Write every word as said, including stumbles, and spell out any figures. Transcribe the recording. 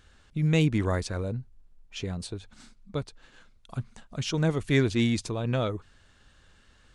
"You may be right, Ellen," she answered, "but I, I shall never feel at ease till I know."